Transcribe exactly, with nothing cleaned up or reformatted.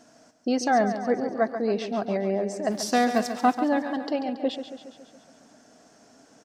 These are important recreational areas and serve as popular hunting and fishing.